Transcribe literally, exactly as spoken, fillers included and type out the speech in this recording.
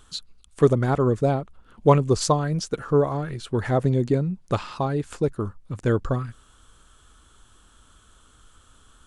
For the matter of that, one of the signs that her eyes were having again the high flicker of their pride.